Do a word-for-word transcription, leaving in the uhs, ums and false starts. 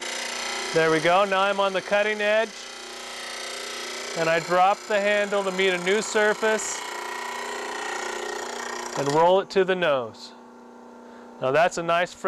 There we go. Now I'm on the cutting edge. And I drop the handle to meet a new surface and roll it to the nose. Now that's a nice